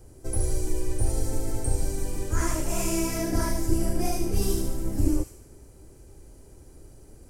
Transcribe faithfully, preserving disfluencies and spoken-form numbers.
I am a human being.